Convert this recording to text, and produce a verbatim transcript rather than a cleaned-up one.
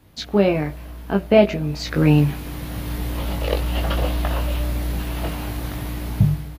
square of bedroom screen.